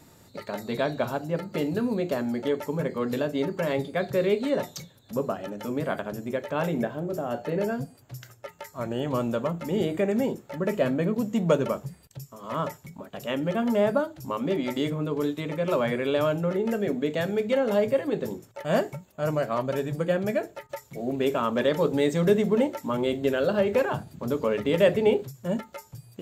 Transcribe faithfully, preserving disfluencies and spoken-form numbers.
එකක් දෙකක් ගහද්දී අපි පෙන්නමු මේ කැම් එකේ ඔක්කොම රෙකෝඩ් වෙලා තියෙන ප්‍රෑන්ක් එකක් කරේ කියලා. ඔබ බය නැතුව මේ රට කඩ ටිකක් කාලේ ඉඳහන්කො තාත්තා එනකන්. අනේ මන්ද බං මේ ඒක නෙමෙයි. උඹට කැම් එකකුත් තිබ්බද බං? ආ මට කැම් එකක් නෑ බං. මම මේ වීඩියෝ එක හොඳ ක්වොලිටියට කරලා වයිරල් යවන්න ඕනේ ඉන්න මේ උඹේ කැම් එක ගෙනල්ලා හයි කරේ මෙතනින්. ඈ අර මගේ කාමරේ තිබ්බ කැම් එක? ඕ උඹේ කාමරේ පොත් මේසෙ උඩ තිබුණේ. මං ඒක ගෙනල්ලා හයි කරා. හොඳ ක්වොලිටියට ඇතිනේ. ඈ